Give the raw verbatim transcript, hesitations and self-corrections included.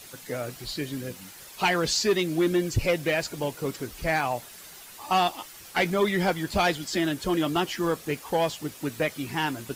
uh, decision to hire a sitting women's head basketball coach with Cal. Uh, I know you have your ties with San Antonio. I'm not sure if they cross with, with Becky Hammon, but